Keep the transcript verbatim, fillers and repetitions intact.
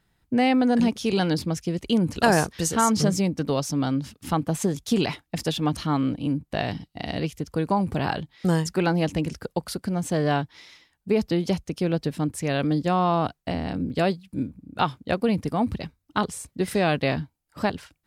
Nej, men den här killen nu som har skrivit in till oss, ja, ja, han känns mm. ju inte då som en fantasikille eftersom att han inte eh, riktigt går igång på det här. Nej. Skulle han helt enkelt också kunna säga, vet du, jättekul att du fantiserar, men jag, eh, jag, ja, jag går inte igång på det alls. Du får göra det själv.